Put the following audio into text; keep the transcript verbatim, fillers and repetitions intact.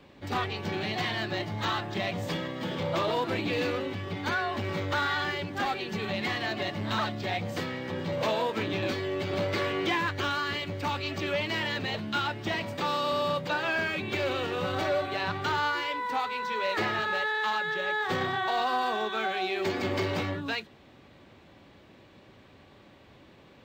Talking to inanimate objects over you. Oh, I'm talking to inanimate objects over you. Yeah, I'm talking to inanimate objects over you. Yeah, I'm talking to inanimate objects over you. Thank you.